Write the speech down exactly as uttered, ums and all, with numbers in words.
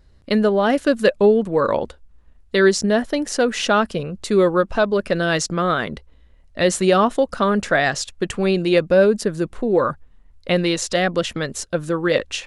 In the life of the old world, there is nothing so shocking to a republicanized mind as the awful contrast between the abodes of the poor and the establishments of the rich.